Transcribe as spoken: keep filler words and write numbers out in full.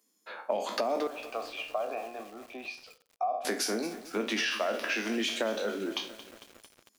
Auch dadurch, dass sich beide Hände möglichst abwechseln, wird die Schreibgeschwindigkeit erhöht.